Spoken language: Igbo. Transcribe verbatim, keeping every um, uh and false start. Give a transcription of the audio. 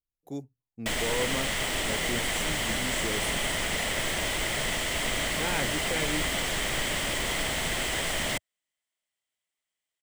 kụ nke ọma na twenty-six degrees Celsius, na-adịkarị